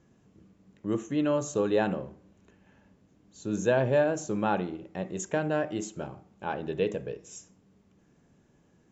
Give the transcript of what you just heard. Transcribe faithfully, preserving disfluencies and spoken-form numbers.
Rufino Soliano, Suzairhe Sumari, and Iskandar Ismail are in the database.